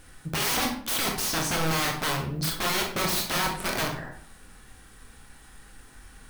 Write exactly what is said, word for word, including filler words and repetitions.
Bad catches in my bones. Will it will stop forever?